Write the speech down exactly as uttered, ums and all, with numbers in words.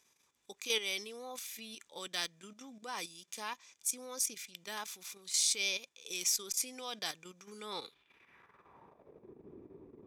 òkè rẹ̀ ni wọ́n fi ọ̀dà dúdú gbá yíká tí wọ́n sì fi dà funfun ṣe èso sínú ọ̀dà dúdú náà.